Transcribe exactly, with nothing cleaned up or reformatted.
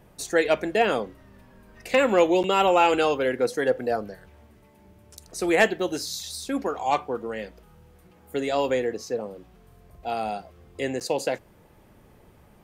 straight up and down. Camera will not allow an elevator to go straight up and down there. So we had to build this super awkward ramp for the elevator to sit on uh, in this whole section.